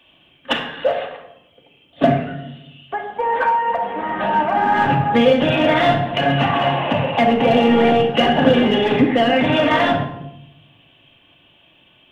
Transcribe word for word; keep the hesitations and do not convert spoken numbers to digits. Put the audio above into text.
Live it up. Every day wake up, live it, turn it up.